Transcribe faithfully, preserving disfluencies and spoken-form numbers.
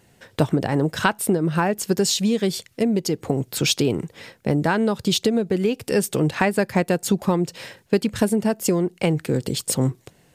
Doch mit einem Kratzen im Hals wird es schwierig, im Mittelpunkt zu stehen. Wenn dann noch die Stimme belegt ist und Heiserkeit dazukommt, wird die Präsentation endgültig zum